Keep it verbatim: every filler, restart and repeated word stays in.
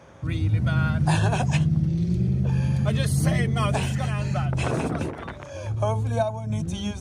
really bad. I'm just saying, no, this is gonna end bad. Hopefully I won't need to use